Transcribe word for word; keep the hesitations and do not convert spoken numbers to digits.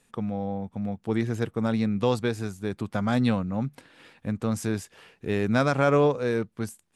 como, como pudiese ser con alguien dos veces de tu tamaño, ¿no? Entonces, eh, nada raro, eh, pues